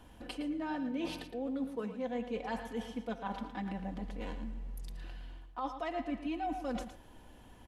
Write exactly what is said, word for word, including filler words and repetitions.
Kinder nicht ohne vorherige ärztliche Beratung angewendet werden. Auch bei der Bedienung von